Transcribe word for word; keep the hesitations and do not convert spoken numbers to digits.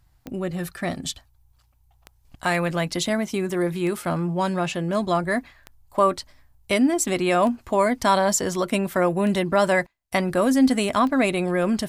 would have cringed. I would like to share with you the review from one Russian mill blogger. Quote, "In this video, poor Taras is looking for a wounded brother and goes into the operating room to